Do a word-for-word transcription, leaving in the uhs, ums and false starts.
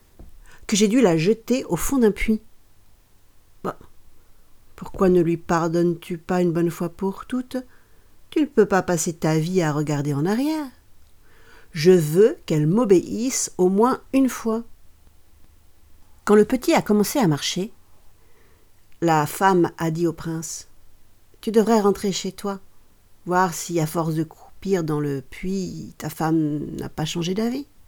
que j'ai dû la jeter au fond d'un puits. Bah, pourquoi ne lui pardonnes-tu pas une bonne fois pour toutes ? Tu ne peux pas passer ta vie à regarder en arrière. Je veux qu'elle m'obéisse au moins une fois. » Quand le petit a commencé à marcher, la femme a dit au prince : « Tu devrais rentrer chez toi, voir si à force de croupir dans le puits, ta femme n'a pas changé d'avis. »